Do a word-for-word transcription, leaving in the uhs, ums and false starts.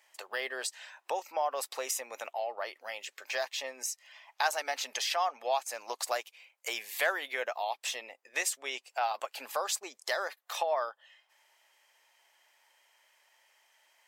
the Raiders. Both models place him with an alright range of projections. As I mentioned, Deshaun Watson looks like a very good option this week, uh, but conversely, Derek Carr